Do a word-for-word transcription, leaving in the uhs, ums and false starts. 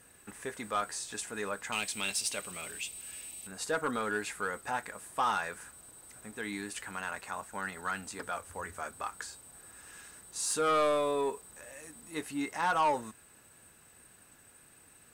fifty bucks just for the electronics minus the stepper motors. And the stepper motors for a pack of five, I think they're used coming out of California, runs you about forty-five bucks. So if you add all of